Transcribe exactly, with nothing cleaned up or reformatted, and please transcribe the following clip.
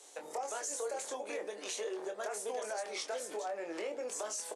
Was, Was soll ich zugeben, wenn ich... Wenn dass, du, nein, dass du einen Lebens... Was